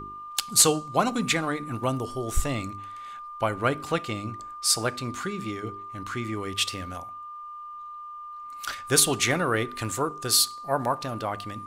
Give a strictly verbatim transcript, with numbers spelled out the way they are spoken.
So why don't we generate and run the whole thing by right-clicking, selecting Preview, and Preview H T M L. This will generate, convert this R Markdown document